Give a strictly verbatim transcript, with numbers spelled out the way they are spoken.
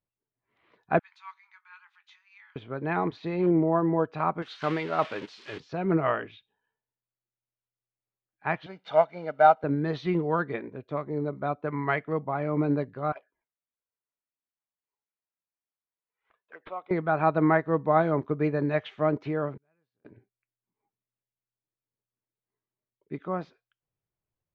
I've been talking about it for two years, but now I'm seeing more and more topics coming up in, in seminars. Actually talking about the missing organ. They're talking about the microbiome in the gut. They're talking about how the microbiome could be the next frontier of medicine. Because